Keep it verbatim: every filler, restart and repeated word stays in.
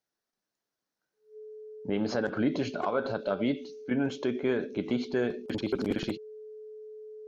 Neben seiner politischen Arbeit hat David Bühnenstücke, Gedichte, Kurzgeschichten und Geschichten.